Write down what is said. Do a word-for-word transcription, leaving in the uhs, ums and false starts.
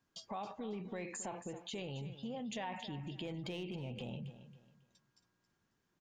properly breaks up with Jane, he and Jackie begin dating again.